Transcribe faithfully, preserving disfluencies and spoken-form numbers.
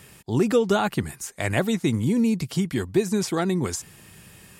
legal documents, and everything you need to keep your business running with